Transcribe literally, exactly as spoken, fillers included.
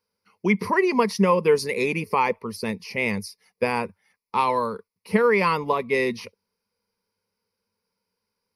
we pretty much know there's an eighty-five percent chance that our carry-on luggage